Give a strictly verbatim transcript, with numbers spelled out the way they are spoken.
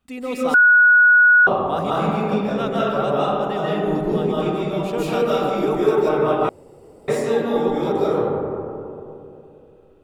માહિતીનો માહિતીની તુલના કરવા અને મૂળભૂત માહિતીની કુશળતાથી ઉપયોગ કરવા માટે